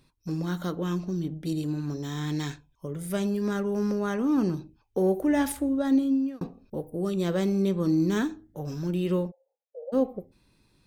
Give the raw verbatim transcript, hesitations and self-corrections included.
mu mwaka gwa nkumi bbiri mu munaana oluvannyuma lw'omuwala ono okulafuubana ennyo okuwonya banne bonna omuliro.